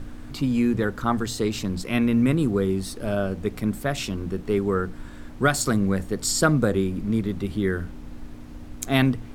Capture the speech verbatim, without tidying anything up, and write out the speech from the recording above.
to you their conversations, and in many ways uh, the confession that they were wrestling with that somebody needed to hear. And